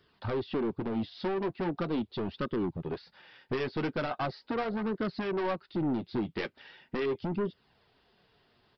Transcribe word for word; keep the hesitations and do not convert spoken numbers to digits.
対処力の一層の強化で一致をしたということです。えー、それからアストラゼネカ製のワクチンについて、えー、緊急